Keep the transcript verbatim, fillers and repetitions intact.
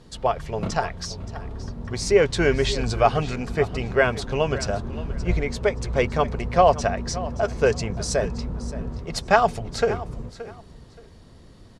spiteful on tax. With C O two emissions of one hundred fifteen grams per kilometre, you can expect to pay company car tax at thirteen percent. It's powerful too.